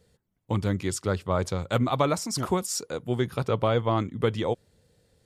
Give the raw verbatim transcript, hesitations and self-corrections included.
Und dann geht's gleich weiter. Ähm, aber lass uns ja. kurz, äh, wo wir gerade dabei waren, über die